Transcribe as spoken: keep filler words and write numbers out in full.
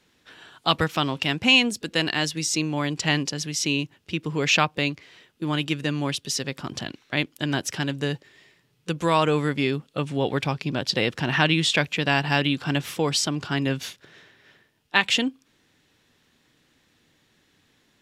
upper funnel campaigns. But then as we see more intent, as we see people who are shopping, we want to give them more specific content, right? And that's kind of the the broad overview of what we're talking about today, of kind of how do you structure that? How do you kind of force some kind of action?